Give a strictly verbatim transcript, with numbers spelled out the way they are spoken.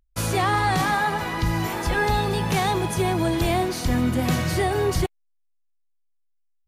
就让你看不见我脸上的真诚。